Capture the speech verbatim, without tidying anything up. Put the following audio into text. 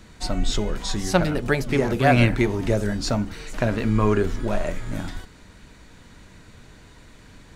some sort. So you're something kind of, that brings people yeah, together. Bringing people together in some kind of emotive way. Yeah.